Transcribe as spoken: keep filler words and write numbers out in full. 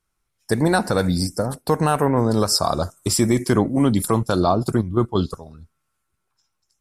Terminata la visita, tornarono nella sala e sedettero uno di fronte all'altro in due poltrone.